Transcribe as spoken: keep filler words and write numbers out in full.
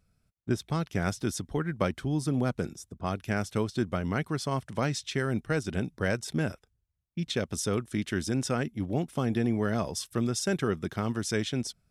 This podcast is supported by Tools and Weapons, the podcast hosted by Microsoft Vice Chair and President Brad Smith. Each episode features insight you won't find anywhere else from the center of the conversations